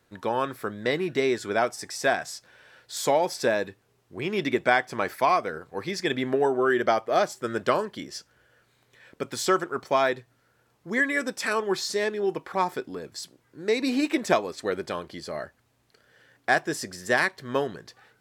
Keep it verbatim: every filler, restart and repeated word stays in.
gone for many days without success, Saul said, "We need to get back to my father, or he's going to be more worried about us than the donkeys." But the servant replied, "We're near the town where Samuel the prophet lives. Maybe he can tell us where the donkeys are." At this exact moment,